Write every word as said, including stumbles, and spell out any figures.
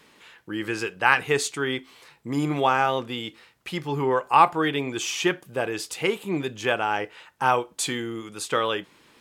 revisit that history. Meanwhile, the people who are operating the ship that is taking the Jedi out to the Starlight